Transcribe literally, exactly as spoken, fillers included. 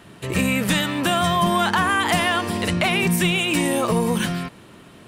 Even though I am an eighteen-year-old